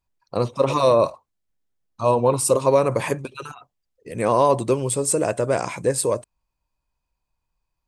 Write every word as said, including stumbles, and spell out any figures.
انا الصراحه اه ما انا الصراحه بقى انا بحب ان انا يعني اقعد قدام المسلسل اتابع احداثه